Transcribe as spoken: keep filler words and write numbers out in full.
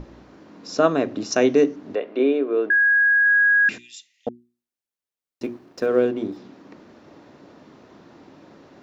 Some have decided that they will choose more sectorally.